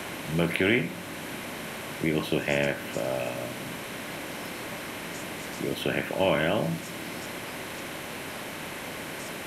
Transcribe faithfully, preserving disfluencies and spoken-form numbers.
Mercury. We also have uh, we also have oil.